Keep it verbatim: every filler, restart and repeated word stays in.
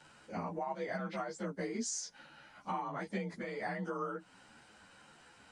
uh, while they energize their base. Um, I think they anger